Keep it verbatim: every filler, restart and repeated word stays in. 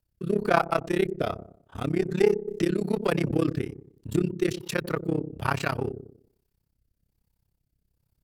उर्दूका अतिरिक्त हमिदले तेलुगु पनि बोल्थे, जुन त्यस क्षेत्रको भाषा हो।